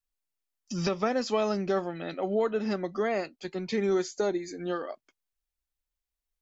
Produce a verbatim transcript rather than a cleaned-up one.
The Venezuelan government awarded him a grant to continue his studies in Europe.